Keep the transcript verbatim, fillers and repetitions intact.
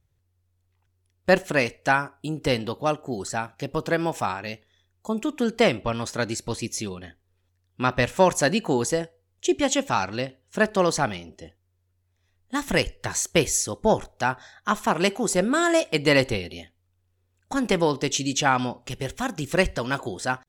Per fretta intendo qualcosa che potremmo fare con tutto il tempo a nostra disposizione, ma per forza di cose ci piace farle frettolosamente. La fretta spesso porta a far le cose male e deleterie. Quante volte ci diciamo che per far di fretta una cosa